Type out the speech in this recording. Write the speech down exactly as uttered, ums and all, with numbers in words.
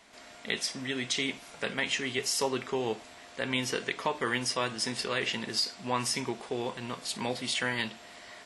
It's really cheap, but make sure you get solid core. That means that the copper inside this insulation is one single core and not multi-strand.